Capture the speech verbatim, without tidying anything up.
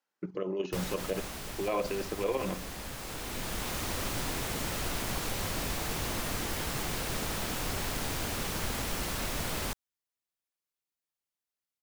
Pro Evolution Soccer. ¿Jugabas en este juego o no?